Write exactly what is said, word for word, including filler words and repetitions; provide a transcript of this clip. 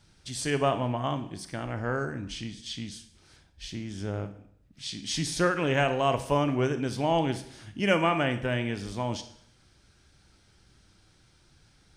you see about my mom, it's kind of her, and she's she's she's uh, she she certainly had a lot of fun with it. And as long as, you know, my main thing is as long as